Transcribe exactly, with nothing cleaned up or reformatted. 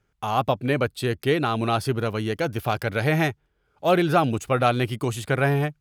آپ اپنے بچے کے نامناسب رویے کا دفاع کر رہے ہیں اور الزام مجھ پر ڈالنے کی کوشش کر رہے ہیں۔